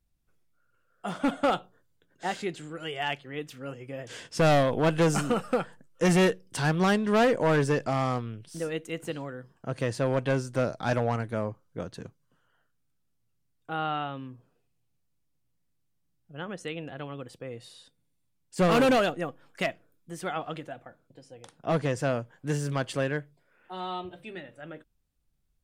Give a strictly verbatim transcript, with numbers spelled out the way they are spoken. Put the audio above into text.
Actually, it's really accurate. It's really good. So, what does is it timelined right or is it um? No, it's it's in order. Okay, so what does the I don't want to go go to? Um, if I'm not mistaken, I don't want to go to space. So oh no no no no. Okay, this is where I'll, I'll get to that part. Just a second. Okay, so this is much later. Um, a few minutes. I'm like.